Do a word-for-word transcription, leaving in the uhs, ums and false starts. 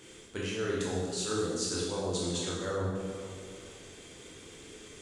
But Jerry told the servants as well as Mister Barrow.